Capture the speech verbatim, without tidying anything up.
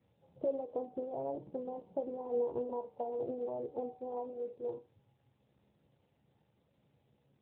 Se le considera el primer peruano en marcar un gol en Primera División.